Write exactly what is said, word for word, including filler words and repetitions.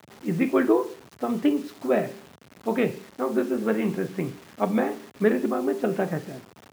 Is equal to something square. Okay, now this is very interesting. अब मैं मेरे दिमाग में चलता कैसे है,